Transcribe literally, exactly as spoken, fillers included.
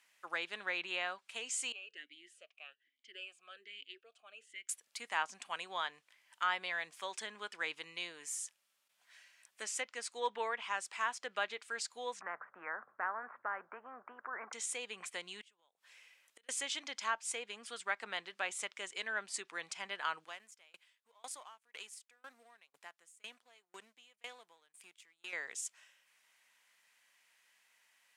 Raven Radio, K C A W Sitka. Today is Monday, April twenty-sixth, two thousand twenty-one. I'm Erin Fulton with Raven News. The Sitka School Board has passed a budget for schools next year, balanced by digging deeper into savings than usual. The decision to tap savings was recommended by Sitka's interim superintendent on Wednesday, who also offered a stern warning that the same play wouldn't be available in future years.